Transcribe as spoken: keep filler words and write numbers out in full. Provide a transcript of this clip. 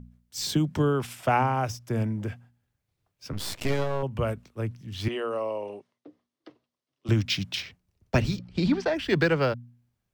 super fast and some skill, but like zero Lucic. But he he was actually a bit of a